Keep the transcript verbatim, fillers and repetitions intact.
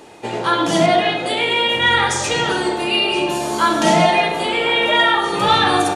I'm better than I should be. I'm better.